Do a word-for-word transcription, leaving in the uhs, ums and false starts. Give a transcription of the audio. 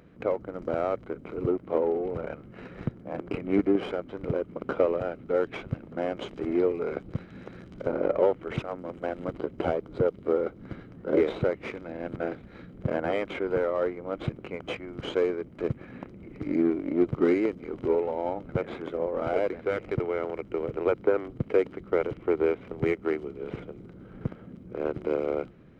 talking about the, the loophole, and and can you do something to let McCullough and Dirksen and Mansfield uh, uh, offer some amendment that tightens up uh, that yes. section and uh, and answer their arguments? And can't you say that uh, you you agree and you go along? That's, this is all right. That's exactly the way I want to do it, and let them take the credit for this, and we agree with this, and and uh,